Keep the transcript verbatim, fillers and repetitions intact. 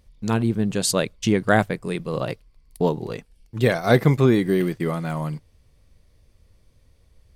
not even just like geographically, but like globally. Yeah, I completely agree with you on that one.